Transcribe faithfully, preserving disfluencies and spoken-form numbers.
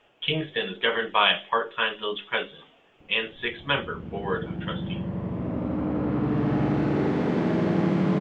Kingston is governed by a part-time village president and six-member board of trustees.